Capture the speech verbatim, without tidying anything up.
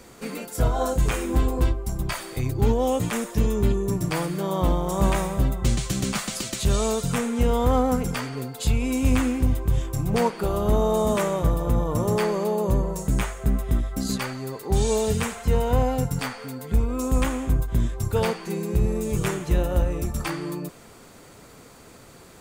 এই okutu mono Chokunyo ilenchi moko Soyo uolita tukulu kotu